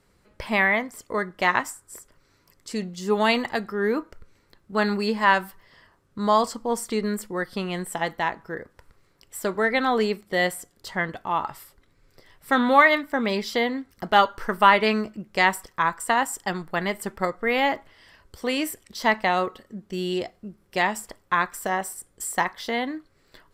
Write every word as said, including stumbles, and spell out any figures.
parents or guests to join a group when we have multiple students working inside that group. So we're going to leave this turned off. For more information about providing guest access and when it's appropriate, please check out the guest access section